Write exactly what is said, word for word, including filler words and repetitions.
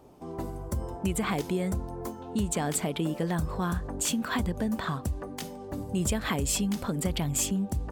你在海边，一脚踩着一个浪花，轻快地奔跑。你将海星捧在掌心，